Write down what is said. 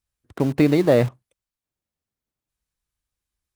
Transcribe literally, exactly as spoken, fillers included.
Porque eu não tenho nem ideia.